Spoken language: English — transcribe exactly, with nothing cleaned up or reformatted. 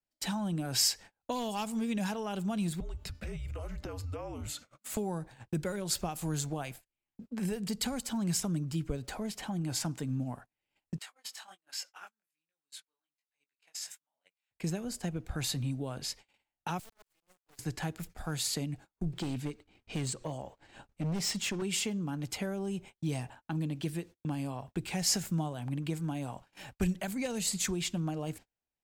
telling us, oh, Avram Avinu had a lot of money. He was willing to pay even one hundred thousand dollars for the burial spot for his wife. The, the Torah is telling us something deeper. The Torah is telling us something more. The Torah is telling us Avram Avinu was willing to pay Kesef Maleh because that was the type of person he was. Avram Avinu was the type of person who gave it his all. In this situation, monetarily, yeah, I'm going to give it my all. Bekesef Maleh, I'm going to give my all. But in every other situation of my life,